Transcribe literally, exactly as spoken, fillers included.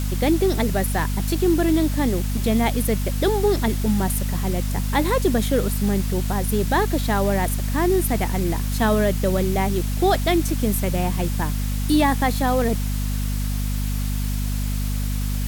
gandun albasa a cikin birnin Kano, jana'izar da ɗimbin al'umma suka halatta. Alhaji Bashir Usman Tofa zai baka shawara tsakaninsa da Allah, shawarar da wallahi ko ɗan cikinsa da ya haifa iyaka shawarar